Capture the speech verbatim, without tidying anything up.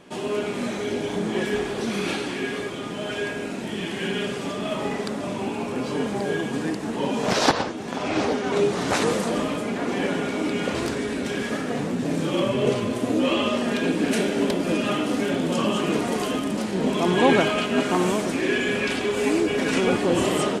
Там много? Там много.